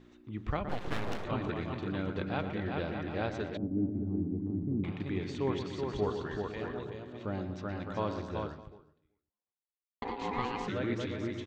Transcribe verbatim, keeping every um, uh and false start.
You probably find it comforting to know that after your death, the assets you leave behind will continue to be a source of support for your family, friends, and causes that legacy reaches